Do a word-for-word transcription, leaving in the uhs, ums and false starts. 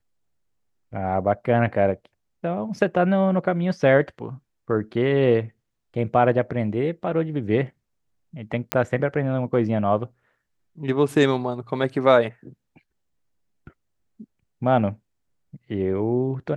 Ah, bacana, cara. Então você tá no, no caminho certo, pô. Porque quem para de aprender, parou de viver. Ele tem que estar sempre aprendendo uma coisinha nova. E você, meu mano, como é que vai? Mano, eu tô